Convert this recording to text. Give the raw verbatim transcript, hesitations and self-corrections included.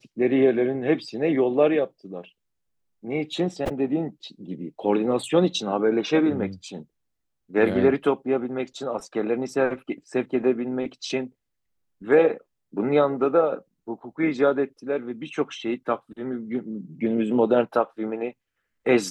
gittikleri yerlerin hepsine yollar yaptılar. Niçin? Sen dediğin gibi koordinasyon için, haberleşebilmek hmm. için, vergileri evet. toplayabilmek için, askerlerini sevk, sevk edebilmek için ve bunun yanında da hukuku icat ettiler ve birçok şeyi takvimi, günümüz modern takvimini